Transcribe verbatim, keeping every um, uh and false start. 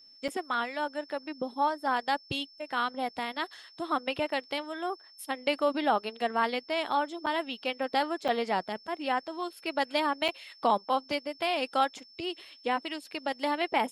जैसे मान लो अगर कभी बहुत ज्यादा पीक पे काम रहता है ना, तो हमें क्या करते हैं वो लोग, संडे को भी लॉग इन करवा लेते हैं और जो हमारा वीकेंड होता है वो चले जाता है। पर या तो वो उसके बदले हमें कॉम्प ऑफ दे देते हैं एक और छुट्टी, या फिर उसके बदले हमें पैसे